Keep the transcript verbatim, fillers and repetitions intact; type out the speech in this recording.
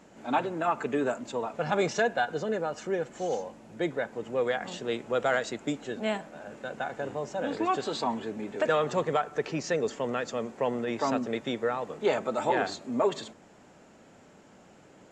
And I didn't know I could do that until that. But having said that, there's only about three or four big records where we actually, where Barry actually features yeah. uh, that, that kind of falsetto. There's lots just, of songs with me doing. No, I'm talking about the key singles from Nighttime, from the from, Saturday Fever album. Yeah, but the whole, yeah. most is